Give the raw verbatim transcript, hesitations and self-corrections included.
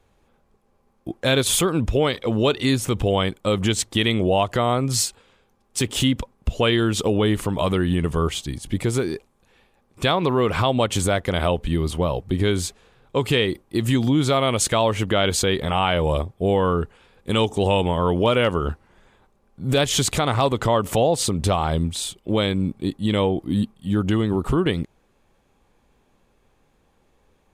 at a certain point, what is the point of just getting walk-ons to keep players away from other universities? Because it, down the road, how much is that going to help you as well? Because, okay, if you lose out on a scholarship guy to, say, in Iowa or in Oklahoma or whatever, that's just kind of how the card falls sometimes when, you know, you're doing recruiting.